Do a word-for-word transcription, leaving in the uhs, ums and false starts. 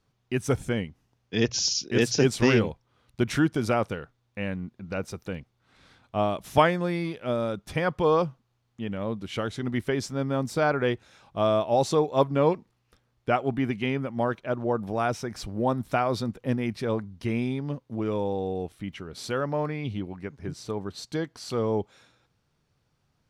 It's a thing. It's it's it's, a it's thing. real. The truth is out there, and that's a thing. Uh, finally, uh, Tampa, you know, the Sharks are going to be facing them on Saturday. Uh, also of note, that will be the game that Marc-Edouard Vlasic's one thousandth N H L game will feature a ceremony. He will get his silver stick. So